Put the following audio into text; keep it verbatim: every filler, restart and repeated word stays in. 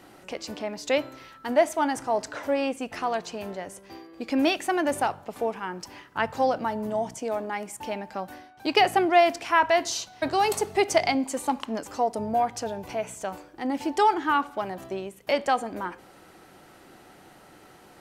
Kitchen Chemistry, and this one is called Crazy Colour Changes. You can make some of this up beforehand. I call it my naughty or nice chemical. You get some red cabbage. We're going to put it into something that's called a mortar and pestle, and if you don't have one of these, it doesn't matter.